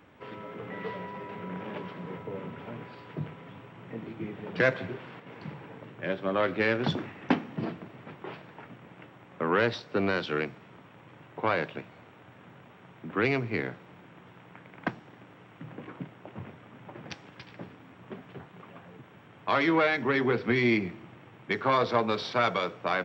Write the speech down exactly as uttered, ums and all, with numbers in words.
Captain. Yes, my Lord Gavus? Arrest the Nazarene. Quietly. Bring him here. Are you angry with me because on the Sabbath I